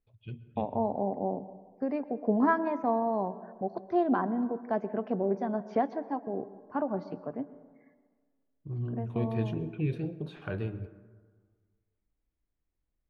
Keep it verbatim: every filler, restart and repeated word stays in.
그치? 어어어어. 그리고 공항에서 뭐 호텔 많은 곳까지 그렇게 멀지 않아서 지하철 타고 바로 갈 수 있거든? 음, 거의 그래서, 대중교통이 생각보다 잘 돼 있네.